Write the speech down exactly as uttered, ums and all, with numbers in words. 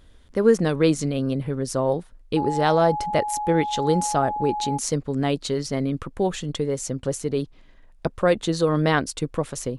There was no reasoning in her resolve. It was allied to that spiritual insight which, in simple natures and in proportion to their simplicity, approaches or amounts to prophecy.